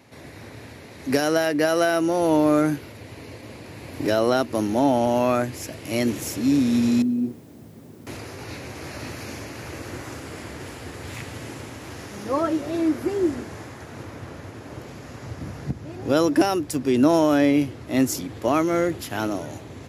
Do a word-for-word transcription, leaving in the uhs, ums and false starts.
Gala gala more. Gala pa more sa N C. Pinoy N C. Welcome to Pinoy N C Farmer Channel.